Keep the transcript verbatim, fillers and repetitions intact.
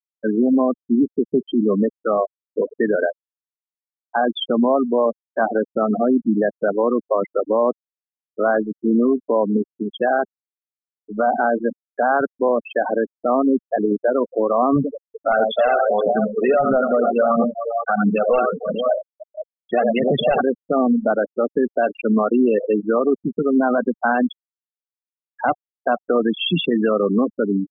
از ما دویست و سه کیلومتر را به عهده دارد. از شمال با شهرستان‌های بیلت‌سوار و پارساباد و از جنوب با مسکین شهر و از غرب با شهرستان کلیزر و خوراند و از شرق با جمهوری آذربایجان همجوار می‌باشد. جمعیت شهرستان بر اساس سرشماری هزار و سیصد و نود و پنج هفتاد و شش هزار و نهصد و